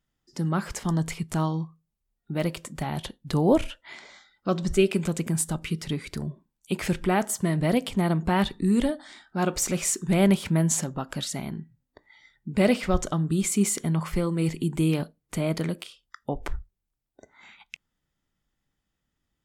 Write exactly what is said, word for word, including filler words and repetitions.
De macht van het getal werkt daardoor, wat betekent dat ik een stapje terug doe. Ik verplaats mijn werk naar een paar uren waarop slechts weinig mensen wakker zijn. Berg wat ambities en nog veel meer ideeën tijdelijk op.